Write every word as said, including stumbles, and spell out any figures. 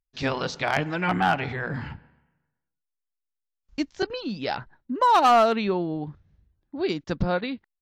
kill this guy and then I'm out of here. It's me, Mario. Wait, buddy.